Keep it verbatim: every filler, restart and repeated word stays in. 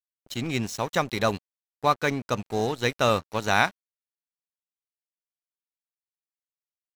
chín nghìn sáu trăm tỷ đồng qua kênh cầm cố giấy tờ có giá.